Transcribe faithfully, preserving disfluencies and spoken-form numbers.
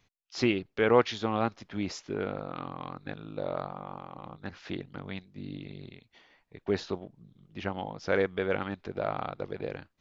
Sì, però ci sono tanti twist eh, nel, nel film, quindi e questo diciamo sarebbe veramente da da vedere.